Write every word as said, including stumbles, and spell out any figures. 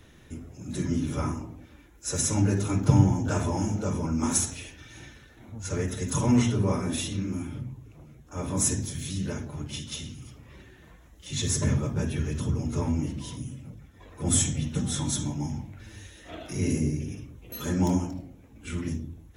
deux mille vingt, ça semble être un temps d'avant, d'avant le masque. Ça va être étrange de voir un film avant cette vie-là, quoi, qui, qui, qui j'espère va pas durer trop longtemps, mais qui qu'on subit tous en ce moment. Et vraiment, je voulais